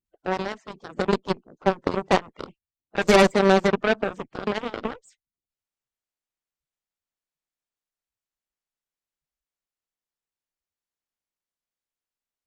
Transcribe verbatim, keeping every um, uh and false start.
todas las fichas del equipo contrincante. O sea, ese no es el propósito de las reglas.